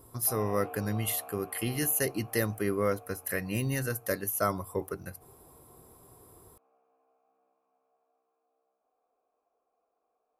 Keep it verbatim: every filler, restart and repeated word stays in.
финансового экономического кризиса и темпы его распространения застали самых опытных